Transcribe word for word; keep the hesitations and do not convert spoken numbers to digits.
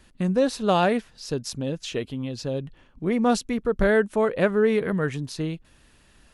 "In this life," said Smith, shaking his head, "we must be prepared for every emergency."